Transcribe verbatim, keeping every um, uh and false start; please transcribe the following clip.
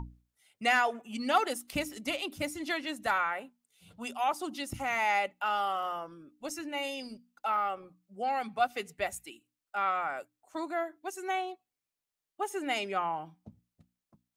Now, you notice, Kiss didn't Kissinger just die? We also just had, um, what's his name? Um, Warren Buffett's bestie, uh, Kruger. What's his name? What's his name, y'all?